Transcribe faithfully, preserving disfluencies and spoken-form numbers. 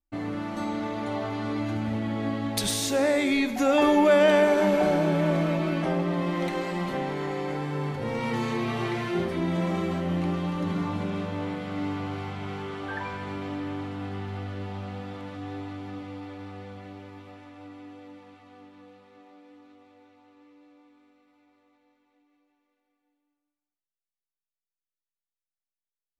To save the world,